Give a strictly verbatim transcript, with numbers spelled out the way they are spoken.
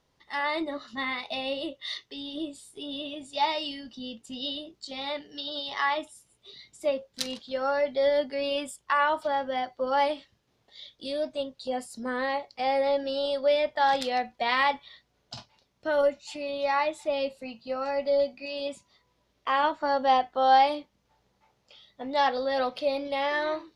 I know my A B Cs, yeah, you keep teaching me. I say freak your degrees, alphabet boy. You think you're smarter than me with all your bad poetry. I say freak your degrees, alphabet boy. I'm not a little kid now.